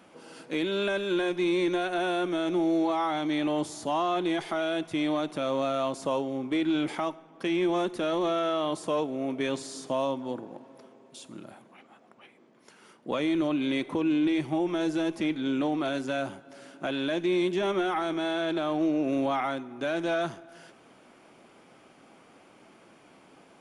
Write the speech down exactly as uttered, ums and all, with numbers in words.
إلا الذين آمنوا وعملوا الصالحات وتواصوا بالحق وتواصوا بالصبر. بسم الله الرحمن الرحيم. ويل لكل همزة لمزة الذي جمع مالا وعدده